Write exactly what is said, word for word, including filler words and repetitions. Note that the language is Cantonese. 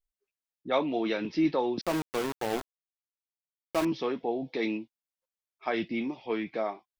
有無人知道深水埗深水埗徑係點去㗎